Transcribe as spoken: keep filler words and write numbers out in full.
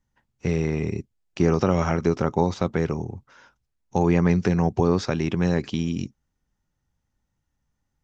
eh, quiero trabajar de otra cosa, pero obviamente no puedo salirme de aquí